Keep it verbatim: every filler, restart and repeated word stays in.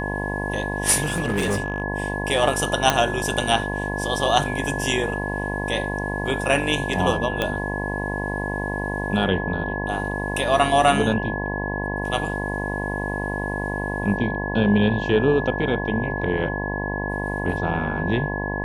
Kayak ngerti gak sih? Kayak orang setengah halu, setengah sok-sokan gitu jir. Kayak gue keren nih gitu oh, loh, paham gak? Menarik, menarik. Nah, kayak orang-orang nanti. Kenapa? Nanti Indonesia dulu tapi ratingnya kayak biasa aja.